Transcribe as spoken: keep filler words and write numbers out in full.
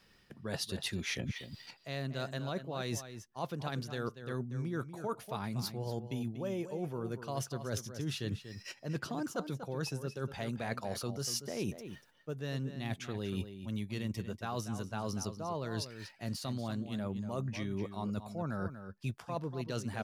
restitution. restitution. And, uh, and, and likewise, and likewise oftentimes, oftentimes their, their, their mere court, court fines will be way over the cost of restitution. And the concept, of course, is that they're paying back also the state. But then, then naturally, naturally, when you get into the thousands and thousands of dollars, and someone, you know, mugged you on the corner, he probably doesn't have